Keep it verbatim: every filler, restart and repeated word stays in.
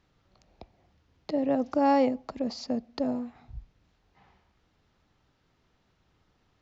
дорогая красота